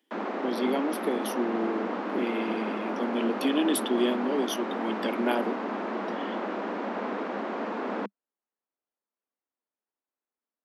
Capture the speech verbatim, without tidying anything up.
pues digamos que de su, eh, donde lo tienen estudiando, de su como internado.